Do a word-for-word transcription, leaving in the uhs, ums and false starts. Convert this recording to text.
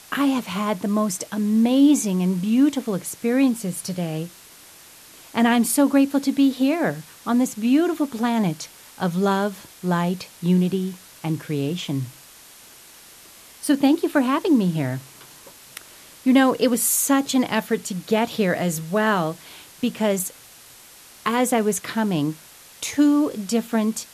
I have had the most amazing and beautiful experiences today, and I'm so grateful to be here on this beautiful planet of love, light, unity, and creation. So thank you for having me here. You know, it was such an effort to get here as well, because as I was coming, two different